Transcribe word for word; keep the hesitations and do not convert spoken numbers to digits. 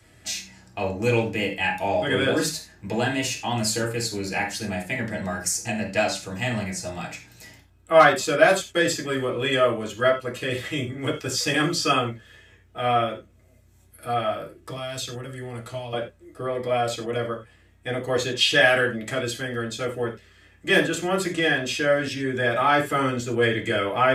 a little bit at all. Look at the this. worst blemish on the surface was actually my fingerprint marks and the dust from handling it so much. All right, so that's basically what Leo was replicating with the Samsung uh, uh, glass, or whatever you want to call it, Gorilla Glass or whatever. And of course it shattered and cut his finger and so forth. Again, just once again shows you that iPhone's the way to go.